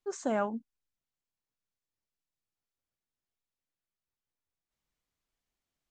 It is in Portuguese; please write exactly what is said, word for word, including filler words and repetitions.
do céu.